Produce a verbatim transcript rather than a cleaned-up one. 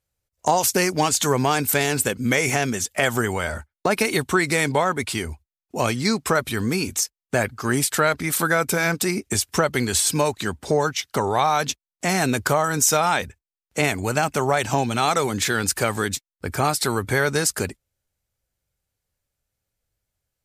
Allstate wants to remind fans that mayhem is everywhere, like at your pregame barbecue. While you prep your meats, that grease trap you forgot to empty is prepping to smoke your porch, garage, and the car inside. And without the right home and auto insurance coverage, the cost to repair this could